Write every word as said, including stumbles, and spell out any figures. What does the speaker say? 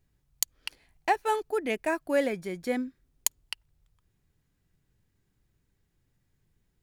Eƒe ŋku ɖeka koe le dzedzem.